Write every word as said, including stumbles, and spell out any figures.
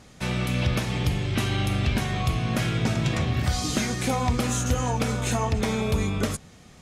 You call me strong, you call me weak, but